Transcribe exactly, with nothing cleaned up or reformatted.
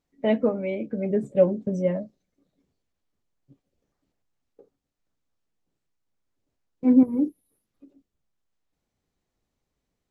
Pra comer, comidas prontas já. Uhum.